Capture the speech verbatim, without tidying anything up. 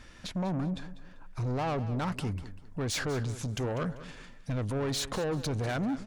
At this moment, a loud knocking was heard at the door, and a voice called to them,